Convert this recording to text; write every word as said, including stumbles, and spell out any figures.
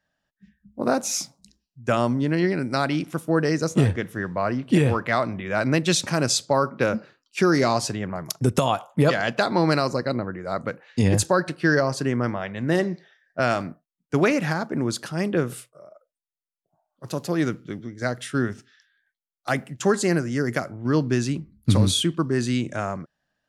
Well, that's dumb. You know, you're going to not eat for four days. That's not yeah. good for your body. You can't yeah. work out and do that. And that just kind of sparked a curiosity in my mind. The thought. Yep. Yeah. At that moment, I was like, I'll never do that. But yeah. it sparked a curiosity in my mind. And then um, the way it happened was kind of, uh, I'll tell you the, the exact truth. I towards the end of the year, it got real busy. So mm-hmm. I was super busy. Um,